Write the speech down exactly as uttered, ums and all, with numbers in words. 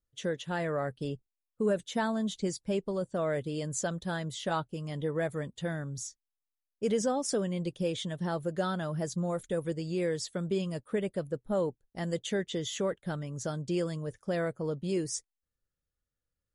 church hierarchy, who have challenged his papal authority in sometimes shocking and irreverent terms. It is also an indication of how Vigano has morphed over the years from being a critic of the Pope and the Church's shortcomings on dealing with clerical abuse